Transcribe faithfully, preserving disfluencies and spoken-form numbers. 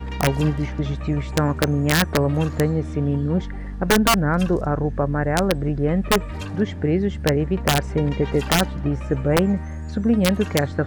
Alguns dispositivos estão a caminhar pela montanha seminus, abandonando a roupa amarela brilhante dos presos para evitar serem detectados, disse Bain, sublinhando que esta